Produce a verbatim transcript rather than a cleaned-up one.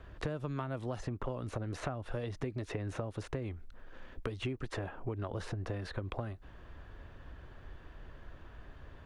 Serve a man of less importance than himself hurt his dignity and self-esteem, but Jupiter would not listen to his complaint.